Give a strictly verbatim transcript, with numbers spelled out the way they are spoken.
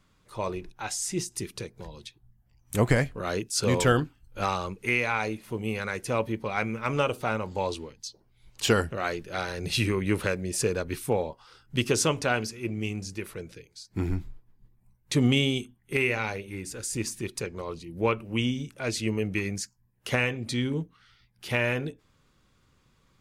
call it assistive technology. Okay. Right? So, new term. Um, A I for me, and I tell people I'm I'm not a fan of buzzwords. Sure. Right? And you, you've heard me say that before, because sometimes it means different things. Mm-hmm. To me, A I is assistive technology. What we as human beings can do, can